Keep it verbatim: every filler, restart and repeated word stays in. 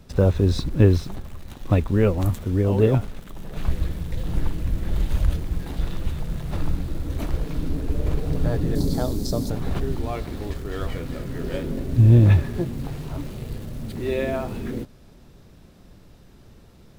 stuff is is like real, huh? The real oh, deal. Yeah. That is counting something. There's a lot of people with arrowheads out here, right? Yeah. Yeah.